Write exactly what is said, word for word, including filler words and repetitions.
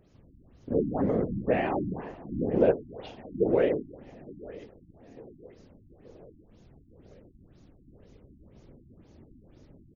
down, lift the weight.